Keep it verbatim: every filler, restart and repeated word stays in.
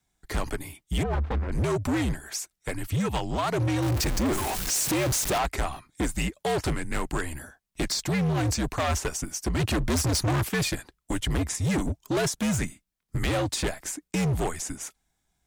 Company. You're no-brainers. And if you have a lot of mailing to do, Stamps dot com is the ultimate no-brainer. It streamlines your processes to make your business more efficient, which makes you less busy. Mail checks, invoices,